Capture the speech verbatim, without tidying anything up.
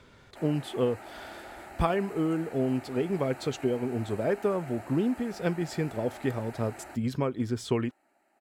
und äh, Palmöl und Regenwaldzerstörung und so weiter, wo Greenpeace ein bisschen draufgehaut hat. Diesmal ist es solid.